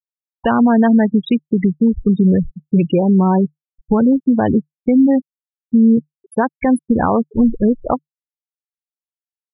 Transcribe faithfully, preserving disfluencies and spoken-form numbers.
da mal nach einer Geschichte gesucht und die möchte ich dir gern mal vorlesen, weil ich finde, die sagt ganz viel aus und ist auch